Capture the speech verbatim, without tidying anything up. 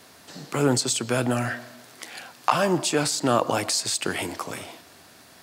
Brother and Sister Bednar, I'm just not like Sister Hinckley.